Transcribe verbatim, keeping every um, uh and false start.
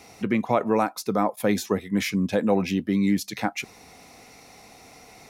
They've been quite relaxed about face recognition technology being used to capture